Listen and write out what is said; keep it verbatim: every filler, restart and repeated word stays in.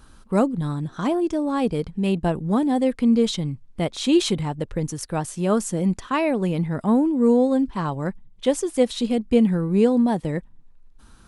Grognon, highly delighted, made but one other condition, that she should have the Princess Graciosa entirely in her own rule and power, just as if she had been her real mother.